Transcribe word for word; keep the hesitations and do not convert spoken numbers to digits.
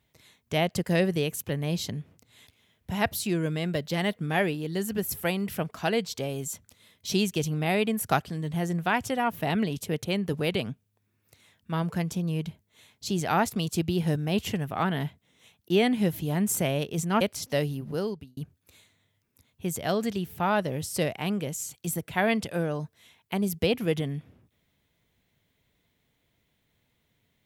Dad took over the explanation. Perhaps you remember Janet Murray, Elizabeth's friend from college days. She's getting married in Scotland and has invited our family to attend the wedding. Mom continued, She's asked me to be her matron of honor. Ian, her fiancé, is not yet, though he will be. His elderly father, Sir Angus, is the current Earl and is bedridden.